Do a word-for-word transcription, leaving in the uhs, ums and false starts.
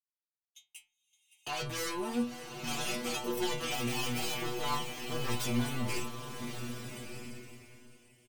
Aderu, na ime ofe ọbụla na-eme akwụkwọ ụbọchị Mọnde.